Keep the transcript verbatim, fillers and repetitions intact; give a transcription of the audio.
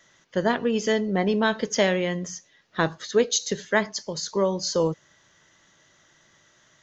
For that reason, many Marketarians have switched to fret or scroll sorting.